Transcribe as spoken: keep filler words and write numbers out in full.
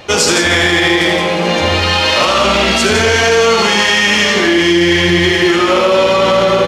Until